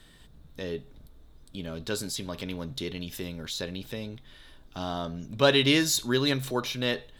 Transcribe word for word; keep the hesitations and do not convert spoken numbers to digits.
it, you know, it doesn't seem like anyone did anything or said anything. Um, but it is really unfortunate